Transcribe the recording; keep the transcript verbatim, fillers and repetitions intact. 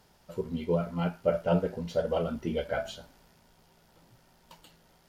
formigó armat per tal de conservar l'antiga capsa.